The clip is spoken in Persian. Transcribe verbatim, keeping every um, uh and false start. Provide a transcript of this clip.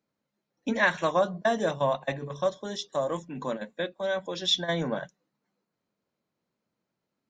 این اخلاقات بده ها اگه بخواد خودش تعارف میکنه فکر کنم خوشش نیومد